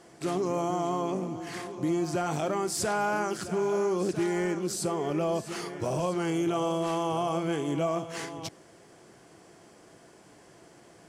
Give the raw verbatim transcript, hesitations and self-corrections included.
بی زهران سخت بود این سالا با میلا میلا